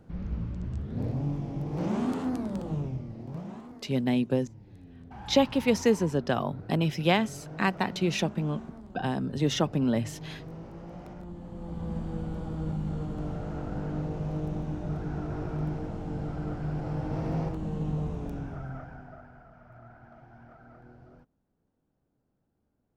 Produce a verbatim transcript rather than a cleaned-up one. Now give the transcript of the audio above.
To your neighbours. Check if your scissors are dull, and if yes, add that to your shopping um, your shopping list.